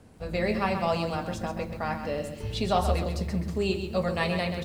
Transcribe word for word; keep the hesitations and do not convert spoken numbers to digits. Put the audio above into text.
a very high volume laparoscopic practice. She's also able to complete over ninety-nine percent